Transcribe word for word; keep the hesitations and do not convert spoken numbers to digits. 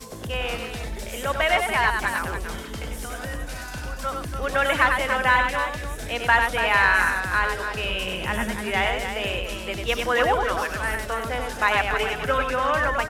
que los bebés se adaptan a uno. Entonces, uno, uno les hace el horario en base a, a, lo que, a las necesidades de, de tiempo de uno, ¿verdad? Entonces, vaya, por ejemplo, yo los